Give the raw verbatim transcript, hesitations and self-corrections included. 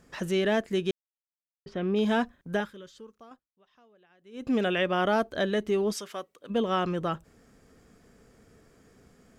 تحذيرات لجهة يسميها داخل الشرطة، وحاول العديد من العبارات التي وصفت بالغامضة.